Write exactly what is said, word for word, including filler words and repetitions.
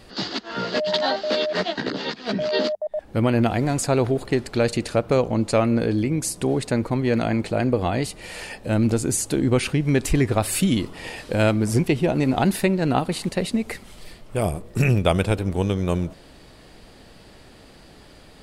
Wenn man in der Eingangshalle hochgeht, gleich die Treppe und dann links durch, dann kommen wir in einen kleinen Bereich. Das ist überschrieben mit Telegrafie. Sind wir hier an den Anfängen der Nachrichtentechnik? Ja, damit hat im Grunde genommen